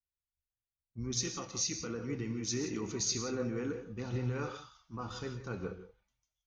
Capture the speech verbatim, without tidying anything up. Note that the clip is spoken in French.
Le musée participe à la Nuit des musées et au festival annuel Berliner Märchentage.